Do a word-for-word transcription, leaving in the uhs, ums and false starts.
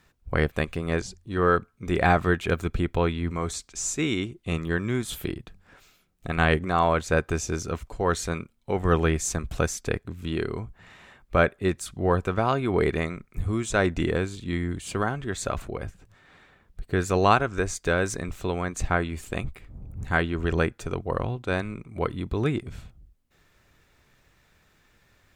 way of thinking is you're the average of the people you most see in your news feed. And I acknowledge that this is, of course, an overly simplistic view, but it's worth evaluating whose ideas you surround yourself with, because a lot of this does influence how you think, how you relate to the world, and what you believe.